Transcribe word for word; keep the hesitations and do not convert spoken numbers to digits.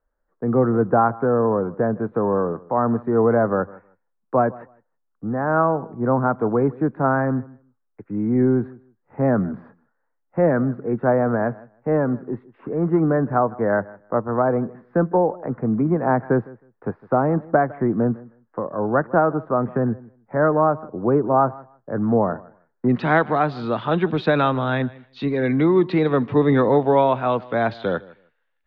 than go to the doctor or the dentist or pharmacy or whatever. But now you don't have to waste your time if you use Hims. Hims, H I M S, Hims is changing men's healthcare by providing simple and convenient access to science-backed treatments for erectile dysfunction, hair loss, weight loss, and more. The entire process is one hundred percent online, so you get a new routine of improving your overall health faster.